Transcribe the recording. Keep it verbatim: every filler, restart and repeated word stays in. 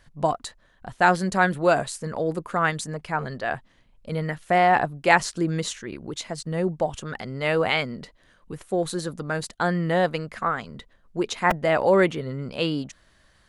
but a thousand times worse than all the crimes in the calendar, in an affair of ghastly mystery which has no bottom and no end, with forces of the most unnerving kind, which had their origin in an age